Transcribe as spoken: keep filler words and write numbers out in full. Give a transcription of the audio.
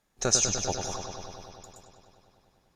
Station propre.